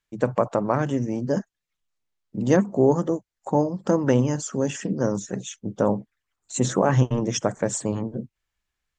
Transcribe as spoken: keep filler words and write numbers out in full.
Então, patamar de vida de acordo com também as suas finanças. Então, se sua renda está crescendo,